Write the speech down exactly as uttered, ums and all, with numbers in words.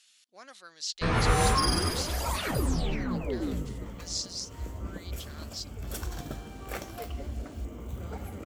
One of her mistakes was to Missus Marie Johnson.